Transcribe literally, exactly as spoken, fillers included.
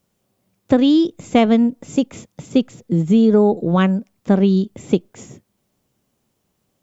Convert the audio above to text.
three seven six six zero one three six.